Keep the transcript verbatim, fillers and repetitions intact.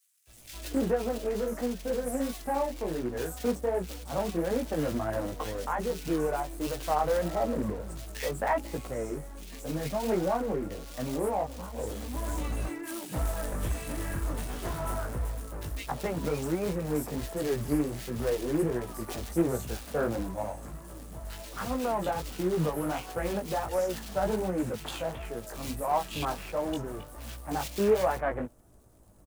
He doesn't even consider himself a leader. He says, I don't do anything of my own accord. I just do what I see the Father in heaven do. So if that's the case, then there's only one leader, and we're all followers. I think the reason we consider Jesus a great leader is because he was the servant of all. I don't know about you, but when I frame it that way, suddenly the pressure comes off my shoulders, and I feel like I can